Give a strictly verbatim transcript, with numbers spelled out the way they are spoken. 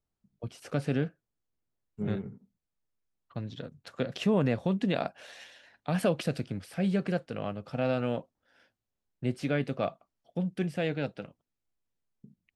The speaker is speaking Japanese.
落ち着かせる、うん、うん。感じだ。とか、今日ね、本当にあ朝起きた時も最悪だったの。あの体の寝違いとか、本当に最悪だったの。